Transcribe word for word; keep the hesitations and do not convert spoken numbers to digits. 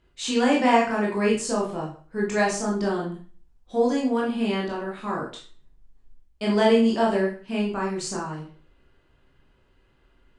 She lay back on a great sofa, her dress undone, holding one hand on her heart and letting the other hang by her side.